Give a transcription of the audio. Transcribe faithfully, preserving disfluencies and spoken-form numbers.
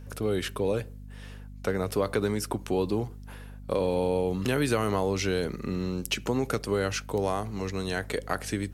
k tvojej škole, tak na tú akademickú pôdu. O, mňa by zaujímalo, že či ponúka tvoja škola možno nejaké aktivity